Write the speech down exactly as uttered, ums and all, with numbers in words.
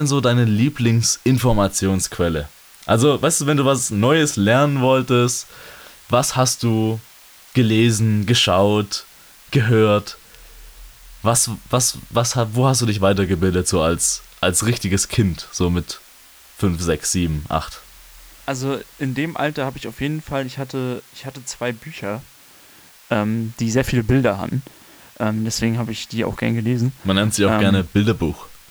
so deine Lieblingsinformationsquelle? Also, weißt du, wenn du was Neues lernen wolltest, was hast du gelesen, geschaut, gehört? Was, was, was, wo hast du dich weitergebildet, so als, als richtiges Kind, so mit fünf, sechs, sieben, acht? Also, in dem Alter habe ich auf jeden Fall, ich hatte, ich hatte zwei Bücher, ähm, die sehr viele Bilder hatten. Ähm, deswegen habe ich die auch gern gelesen. Man nennt sie auch ähm, gerne Bilderbuch.